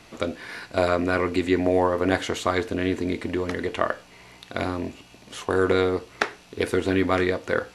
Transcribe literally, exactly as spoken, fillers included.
And um, that'll give you more of an exercise than anything you can do on your guitar. Um, swear to, if there's anybody up there.